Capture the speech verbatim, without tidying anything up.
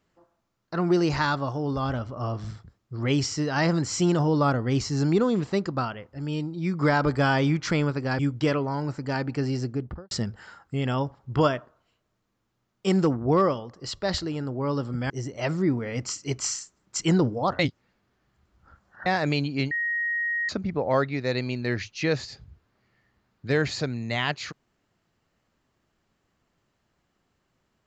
I don't really have a whole lot of of races. I haven't seen a whole lot of racism. You don't even think about it. I mean, you grab a guy, you train with a guy, you get along with a guy because he's a good person, you know, but in the world, especially in the world of America, is everywhere. It's it's it's in the water. Hey. Yeah, I mean, you, some people argue that, I mean, there's just there's some natural